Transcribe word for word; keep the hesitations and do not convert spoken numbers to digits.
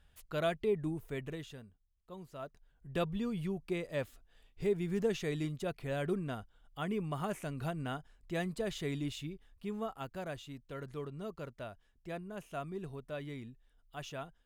karate do federation कंसात W you K F हे विविध शैलींच्या खेळाडूंना आणि महासंघांना त्यांच्या शैलीशी किंवा आकाराशी तडजोड न करता त्यांना सामील होता येईल अशा